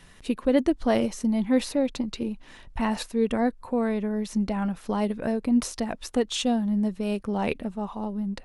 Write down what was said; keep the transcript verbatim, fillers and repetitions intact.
She quitted the place, and in her certainty passed through dark corridors and down a flight of oaken steps that shone in the vague light of a hall window.